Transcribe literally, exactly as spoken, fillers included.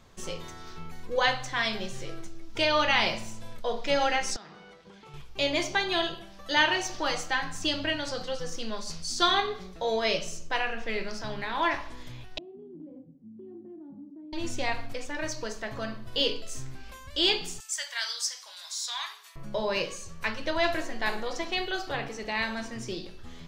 is it? What time is it? ¿Qué hora es? ¿O qué horas son? En español, la respuesta siempre nosotros decimos son o es para referirnos a una hora. En inglés siempre vamos a iniciar esa respuesta con it's. It's se traduce como son o es. Aquí te voy a presentar dos ejemplos para que se te haga más sencillo.